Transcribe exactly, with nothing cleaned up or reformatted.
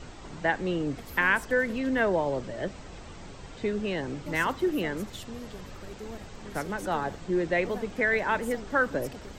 That means after you know all of this, to him, now to him, talking about God, who is able to carry out his purpose